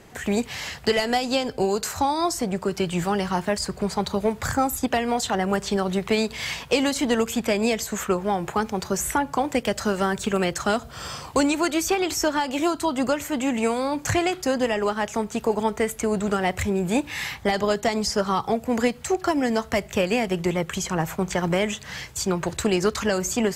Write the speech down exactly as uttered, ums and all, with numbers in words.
Pluie de la Mayenne aux Hauts-de-France et du côté du vent, les rafales se concentreront principalement sur la moitié nord du pays et le sud de l'Occitanie. Elles souffleront en pointe entre cinquante et quatre-vingts kilomètres heure. Au niveau du ciel, il sera gris autour du golfe du Lion, très laiteux de la Loire-Atlantique au Grand Est et au Doubs dans l'après-midi. La Bretagne sera encombrée tout comme le Nord-Pas-de-Calais avec de la pluie sur la frontière belge. Sinon pour tous les autres, là aussi le